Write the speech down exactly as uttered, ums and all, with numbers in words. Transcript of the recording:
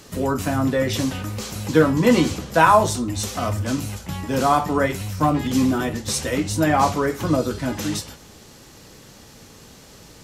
Ford Foundation. There are many thousands of them that operate from the United States, and they operate from other countries.